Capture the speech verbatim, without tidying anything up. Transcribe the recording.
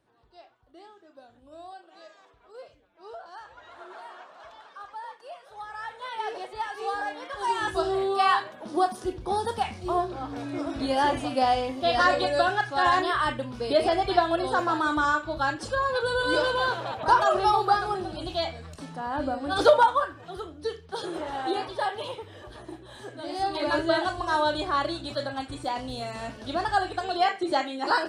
Kayak dia udah bangun kayak wih wah apalagi suaranya ya guys ya, suaranya tuh kayak kayak buat sleep call tuh kayak oh gila sih guys, kayak ya, kaget banget kan, suaranya adem banget. Biasanya dibangunin sama mama aku kan, bangun mau bangun, ini kayak Cika bangun langsung bangun langsung iya Cisani. Enak banget mengawali hari gitu dengan Cisani ya. Gimana kalau kita ngelihat Cisaninya?